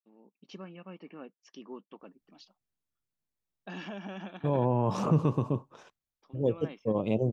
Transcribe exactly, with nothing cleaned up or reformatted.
そう、一番やばい時は月ごとかで言ってました。ああ。とんでもないですよね。